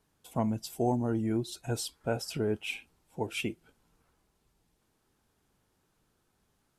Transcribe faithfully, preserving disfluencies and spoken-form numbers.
from its former use as pasturage for sheep.